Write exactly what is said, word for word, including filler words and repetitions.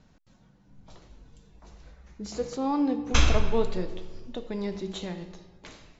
дистанционный пульт работает только не отвечает